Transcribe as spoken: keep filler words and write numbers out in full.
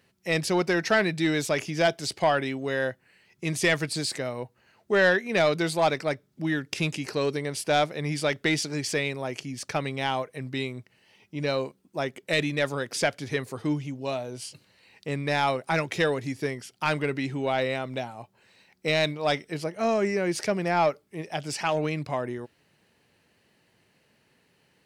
And so what they were trying to do is like he's at this party where in San Francisco where, you know, there's a lot of like weird kinky clothing and stuff. And he's like basically saying like he's coming out and being, you know, like Eddie never accepted him for who he was. And now I don't care what he thinks. I'm going to be who I am now. And like, it's like, oh, you know, he's coming out at this Halloween party.